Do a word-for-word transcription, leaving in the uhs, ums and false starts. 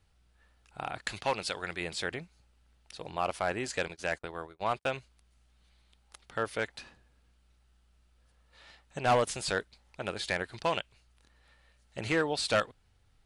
uh, components that we're going to be inserting. So we'll modify these, get them exactly where we want them. Perfect. And now let's insert another standard component. And here we'll start